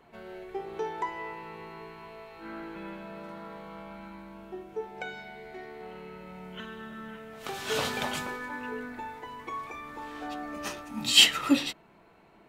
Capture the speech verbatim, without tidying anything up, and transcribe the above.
Julie.